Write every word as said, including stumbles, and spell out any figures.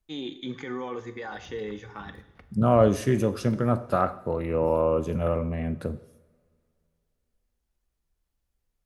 In che ruolo ti piace giocare? No, sì, gioco sempre in attacco io generalmente.